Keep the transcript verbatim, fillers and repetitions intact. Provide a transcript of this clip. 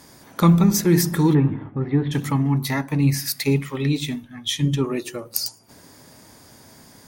Compulsory schooling was used to promote Japanese state religion and Shinto rituals.